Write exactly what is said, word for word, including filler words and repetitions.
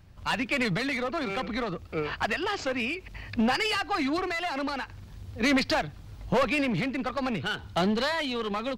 ಅದಕ್ಕೆ ನೀವು ಬೆಳ್ಳಿಗಿರೋದು ನೀವು ಕಪ್ಪಗಿರೋದು ಅದೆಲ್ಲ ಸರಿ. ನನಗೆ ಯಾಕೋ ಇವ್ರ ಮೇಲೆ ಅನುಮಾನ ರೀ ಮಿಸ್ಟರ್. ಹೋಗಿ ನಿಮ್ ಹೆಂಡತಿನ ಕರ್ಕೊಂಡ್ ಬನ್ನಿ. ಅಂದ್ರೆ ಇವ್ರ ಮಗಳು